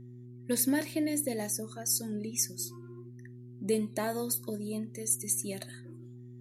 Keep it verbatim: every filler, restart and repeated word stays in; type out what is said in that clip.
Los márgenes de las hojas son lisos, dentados o dientes de sierra.